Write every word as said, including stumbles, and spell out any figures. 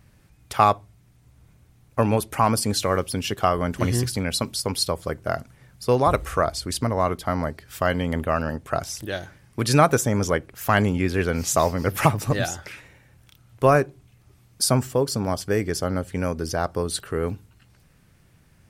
top or most promising startups in Chicago in twenty sixteen mm-hmm. or some some stuff like that. So a lot of press. We spent a lot of time like finding and garnering press. Yeah. Which is not the same as like finding users and solving their problems. Yeah. But some folks in Las Vegas, I don't know if you know the Zappos crew,